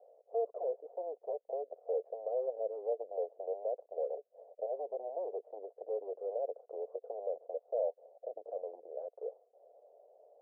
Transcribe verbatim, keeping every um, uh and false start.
So, of course, as soon as Jess made the fortune, Myra had her resignation in next morning, and everybody knew that she was to go to a dramatic school for three months in the fall and become a leading actress.